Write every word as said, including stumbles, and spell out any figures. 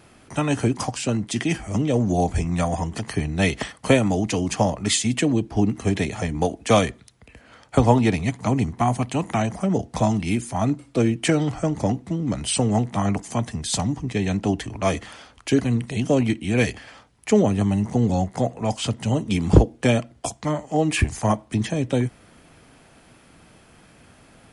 但係佢確信自己享有和平遊行嘅權利，佢係冇做錯，歷史將會判佢哋係無罪。香港二零一九年爆發咗大規模抗議，反對將香港公民送往大陸法庭審判嘅引渡條例。最近幾個月以嚟，中華人民共和國落實咗嚴酷嘅國家安全法，並且係對